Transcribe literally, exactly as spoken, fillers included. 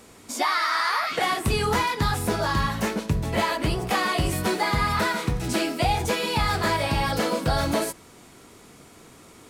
Já! Brasil é nosso lar, pra brincar e estudar, de verde e amarelo vamos...